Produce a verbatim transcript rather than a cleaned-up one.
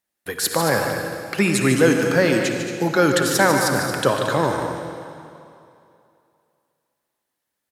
Expired. Please reload the page or go to soundsnap dot com.